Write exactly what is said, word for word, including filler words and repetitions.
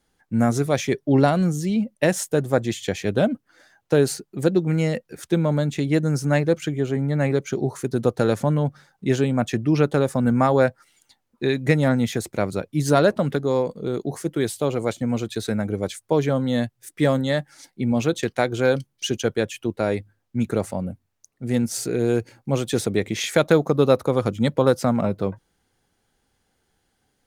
nazywa się Ulanzi S T dwadzieścia siedem. To jest według mnie w tym momencie jeden z najlepszych, jeżeli nie najlepszy uchwyt do telefonu. Jeżeli macie duże telefony, małe, genialnie się sprawdza. I zaletą tego uchwytu jest to, że właśnie możecie sobie nagrywać w poziomie, w pionie i możecie także przyczepiać tutaj mikrofony. Więc y, możecie sobie jakieś światełko dodatkowe, choć nie polecam, ale to